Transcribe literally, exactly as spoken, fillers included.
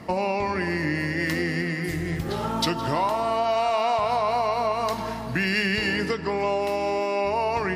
Glory to God be the glory.